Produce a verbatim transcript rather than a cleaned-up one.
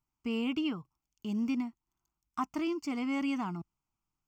പേടിയോ? എന്തിന്? അത്രയും ചെലവേറിയതാണോ?